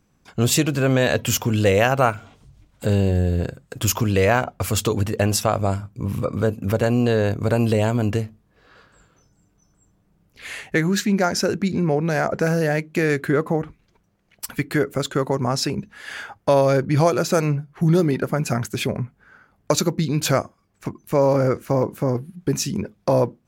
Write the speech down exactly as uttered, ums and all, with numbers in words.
Nu siger du det der med, at du skulle lære dig, øh, du skulle lære at forstå, hvad dit ansvar var. Hvordan, øh, hvordan lærer man det? Jeg kan huske, at vi engang sad i bilen, Morten og jeg, og der havde jeg ikke øh, kørekort. Jeg fik kør, først kørekort meget sent. Og øh, vi holder sådan hundrede meter fra en tankstation. Og så går bilen tør for, for, for, for benzin. Og